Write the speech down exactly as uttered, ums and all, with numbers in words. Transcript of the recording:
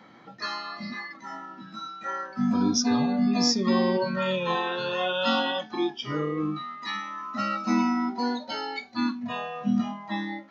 Плескались волны причуд.